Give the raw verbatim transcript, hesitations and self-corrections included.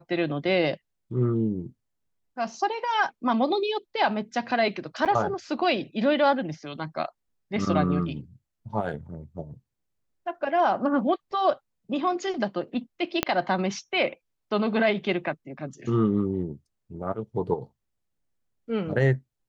ってるので、うん。だからそれが、まあ、ものによってはめっちゃ辛いけど、辛さはい。もすごいいろいろあるんですよ。なんか、レスうトランにより。ん。はい、はい、はい。だから、まあ、本当、日本人だと一滴から試して、どのぐらいいけるかっていう感じでうす。ん、うん。なるほど。うん。カレーっ